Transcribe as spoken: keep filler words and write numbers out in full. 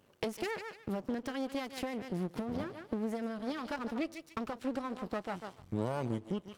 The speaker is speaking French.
Est-ce que votre notoriété actuelle vous convient ou vous aimeriez encore un public encore plus grand, pourquoi pas? Non, mais écoute,